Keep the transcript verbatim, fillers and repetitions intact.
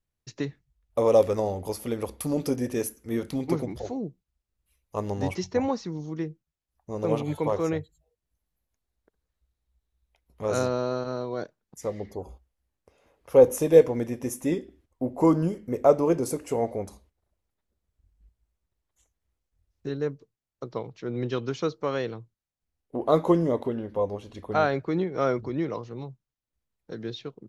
Détester. Ah voilà, bah non, grosse flemme, genre tout le monde te déteste, mais tout le monde te Moi, je m'en comprend. fous. Ah non, non, je peux pas. Détestez-moi si vous voulez, Non, non, tant moi que vous me j'arrive pas avec ça. comprenez. Vas-y, Euh, ouais. c'est à mon tour. Faut être célèbre mais détesté, ou connu mais adoré de ceux que tu rencontres. Célèbre. Attends, tu vas me dire deux choses pareilles là. Ou inconnu, inconnu, pardon, j'ai dit connu. Ah, inconnu? Ah, inconnu, largement. Eh bien sûr.